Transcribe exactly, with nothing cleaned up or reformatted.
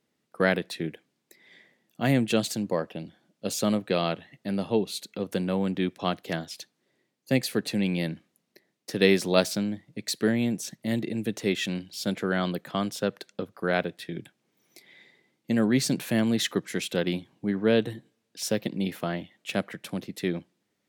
Gratitude. I am Justin Barton, a son of God and the host of the Know and Do podcast. Thanks for tuning in. Today's lesson, experience, and invitation center around the concept of gratitude. In a recent family scripture study, we read Second Nephi chapter twenty-two.